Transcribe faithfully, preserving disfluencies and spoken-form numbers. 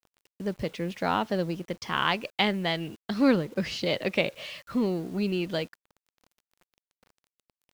the pictures drop and then we get the tag and then we're like, oh shit, okay, we need like